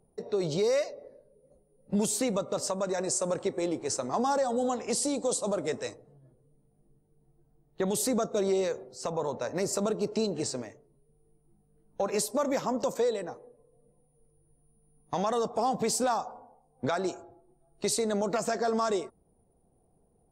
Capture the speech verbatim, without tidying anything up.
तो ये मुसीबत पर सब्र यानी सब्र की पहली किस्म। हमारे अमूमन इसी को सब्र कहते हैं कि मुसीबत पर ये सब्र होता है। नहीं, सब्र की तीन किस्में, और इस पर भी हम तो फेल है ना। हमारा तो पांव फिसला, गाली, किसी ने मोटरसाइकिल मारी,